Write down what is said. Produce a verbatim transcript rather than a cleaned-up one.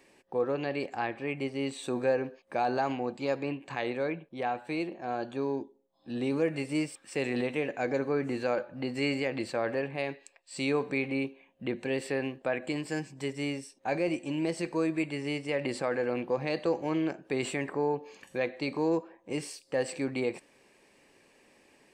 coronary artery disease, sugar, काला मोतियाबिंद, thyroid या फिर जो लीवर डिजीज़ से रिलेटेड अगर कोई डिजीज़ या डिसऑर्डर है, सी O P D, depression, Parkinson's disease, अगर इनमें से कोई भी डिजीज़ या डिसऑर्डर उनको है तो उन पेशेंट को व्यक्ति को इस टेस्ट क्यू डी एक्स